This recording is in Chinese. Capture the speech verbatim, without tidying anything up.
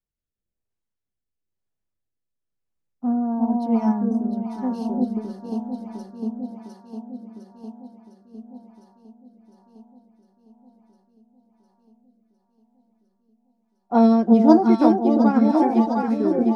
哦，这样子，确实确实。呃，你说的这种图画是就是